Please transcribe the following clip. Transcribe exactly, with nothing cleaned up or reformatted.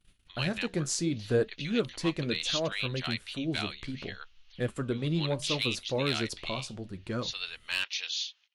I have to concede that you have taken the talent for making fools of people, and for demeaning oneself as far as it's possible to go. So that it matches